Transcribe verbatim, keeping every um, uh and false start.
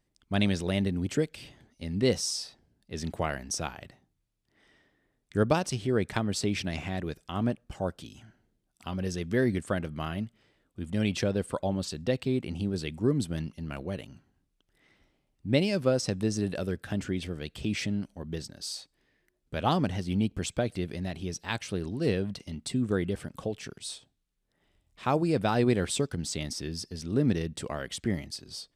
My name is Landon Wietrich, and this is Inquire Inside. You're about to hear a conversation I had with Amit Parkhi. Amit is a very good friend of mine. We've known each other for almost a decade, and he was a groomsman in my wedding. Many of us have visited other countries for vacation or business, but Amit has a unique perspective in that he has actually lived in two very different cultures. How we evaluate our circumstances is limited to our experiences,